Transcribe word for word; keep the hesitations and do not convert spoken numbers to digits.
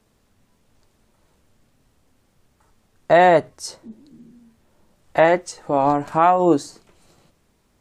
H. H for house.